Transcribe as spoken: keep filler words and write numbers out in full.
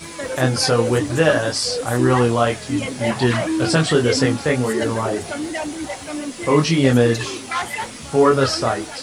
And so with this, I really liked you, you did essentially the same thing where you're like, O G image for the site,